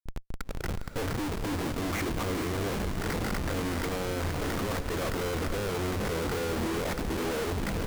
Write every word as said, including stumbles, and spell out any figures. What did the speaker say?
bullshit painting, isn't it? And uh, wrapped it up there, the bearings, uh, the opposite way.